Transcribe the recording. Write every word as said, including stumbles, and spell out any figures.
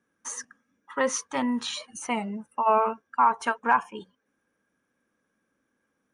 Christensen for cartography.